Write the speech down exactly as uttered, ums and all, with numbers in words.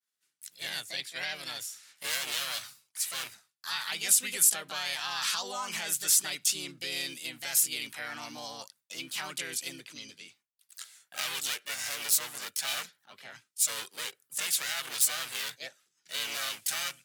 Yeah, yeah thanks, thanks for having us. us. Yeah, yeah, it's fun. I, I guess we could start by, uh, how long has the Snipe team been investigating paranormal encounters in the community? I would like to hand this over to Todd. Okay. So, like, thanks for having us on here. Yep. And, um, Todd,